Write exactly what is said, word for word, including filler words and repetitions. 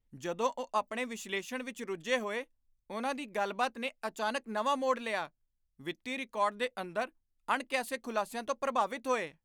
ਜਦੋਂ ਉਹ ਆਪਣੇ ਵਿਸ਼ਲੇਸ਼ਣ ਵਿੱਚ ਰੁੱਝੇ ਹੋਏ, ਉਨ੍ਹਾਂ ਦੀ ਗੱਲਬਾਤ ਨੇ ਅਚਾਨਕ ਨਵਾਂ ਮੋੜ ਲਿਆ, ਵਿੱਤੀ ਰਿਕਾਰਡ ਦੇ ਅੰਦਰ ਅਣਕਿਆਸੇ ਖੁਲਾਸਿਆਂ ਤੋਂ ਪ੍ਰਭਾਵਿਤ ਹੋਏ।